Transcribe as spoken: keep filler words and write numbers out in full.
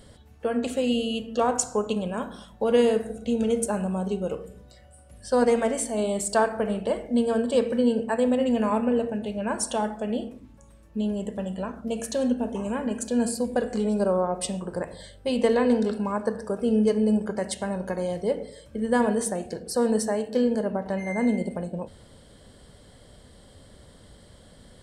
Twenty five clothes போட்டிங்கன்னா ஒரு fifty minutes அந்த மாதிரி வரும். ஸோ அதே மாதிரி ஸ்டார்ட் பண்ணிவிட்டு நீங்கள் வந்துட்டு எப்படி நீங்கள் அதே மாதிரி நீங்கள் நார்மலில் பண்ணுறீங்கன்னா ஸ்டார்ட் பண்ணி நீங்கள் இது பண்ணிக்கலாம். நெக்ஸ்ட்டு வந்து பார்த்தீங்கன்னா நெக்ஸ்ட்டு நான் சூப்பர் க்ளீனிங்கிற ஒரு ஆப்ஷன் கொடுக்குறேன். இப்போ இதெல்லாம் உங்களுக்கு மாற்றுறதுக்கு வந்து இங்கேருந்து உங்களுக்கு டச் பேனல் கிடையாது. இதுதான் வந்து சைக்கிள். ஸோ இந்த சைக்கிள்ங்கிற பட்டனில் தான் நீங்கள் இது பண்ணிக்கணும்.